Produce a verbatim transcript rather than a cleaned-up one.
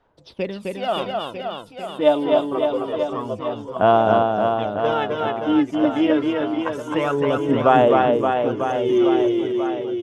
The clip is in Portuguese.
Diferenciando. Célula para proteção. Ah, isso, célula que vai, vai, vai, vai, vai.